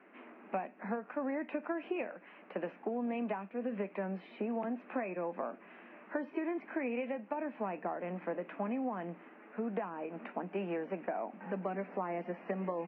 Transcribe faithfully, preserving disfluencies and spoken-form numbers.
But her career took her here, to the school named after the victims she once prayed over. Her students created a butterfly garden for the twenty-one who died twenty years ago. The butterfly as a symbol